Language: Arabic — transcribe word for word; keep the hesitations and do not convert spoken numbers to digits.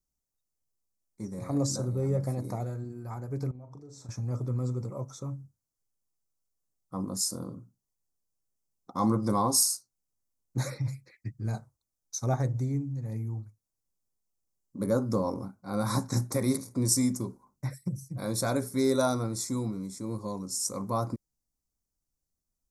ايه الحملة ده؟ لا يا الصليبية عم، في كانت على ايه؟ ال- على بيت المقدس عشان ياخدوا المسجد الأقصى. عم بس عمرو بن العاص. لا، صلاح الدين الأيوبي. بجد والله انا حتى التاريخ نسيته. انا مش عارف في ايه، لا انا مش يومي مش يومي خالص. أربعة